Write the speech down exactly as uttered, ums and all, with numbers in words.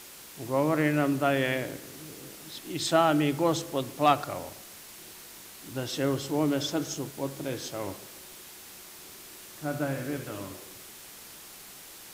govori nam da je i sami Gospod plakao, da se u svome srcu potresao kada je video